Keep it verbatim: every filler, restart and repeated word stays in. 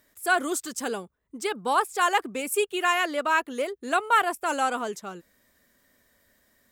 सँ रुष्ट छलहुँ जे बस चालक बेसी किराया लेबाक लेल लम्बा रस्ता लऽ रहल छल।